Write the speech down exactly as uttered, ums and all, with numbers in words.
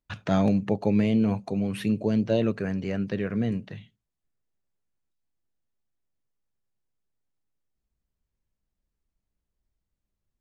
hasta un poco menos, como un cincuenta de lo que vendía anteriormente.